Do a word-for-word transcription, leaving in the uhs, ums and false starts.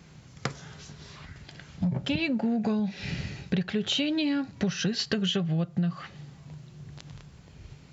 Окей, Google. Приключения пушистых животных.